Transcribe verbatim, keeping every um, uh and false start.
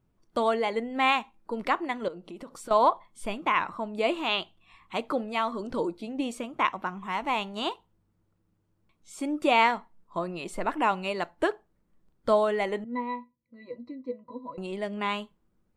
Tôi là Linh Ma, cung cấp năng lượng kỹ thuật số, sáng tạo không giới hạn. Hãy cùng nhau hưởng thụ chuyến đi sáng tạo văn hóa vàng nhé. Xin chào, hội nghị sẽ bắt đầu ngay lập tức. Tôi là Linh Ma, người dẫn chương trình của hội nghị lần này.